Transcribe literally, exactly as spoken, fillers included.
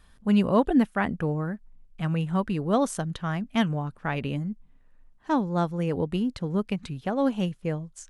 When you open the front door, and we hope you will sometime, and walk right in, how lovely it will be to look into yellow hayfields